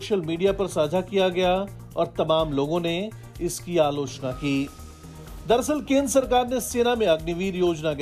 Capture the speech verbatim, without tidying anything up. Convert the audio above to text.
Social media पर साझा किया गया और तमाम लोगों ने इसकी आलोचना की। दरअसल केंद्र सरकार ने सेना में अग्निवीर योजना